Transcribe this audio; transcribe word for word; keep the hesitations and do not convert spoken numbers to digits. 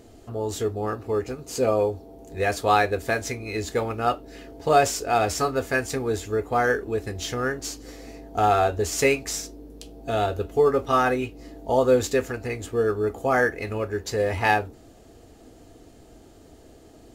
Animals are more important, so that's why the fencing is going up. Plus, uh, some of the fencing was required with insurance. Uh, the sinks, uh, the porta potty, all those different things were required in order to have